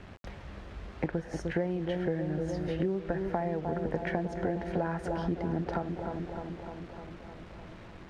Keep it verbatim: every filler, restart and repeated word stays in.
It was a strange furnace, fueled by firewood with a transparent flask heating on top.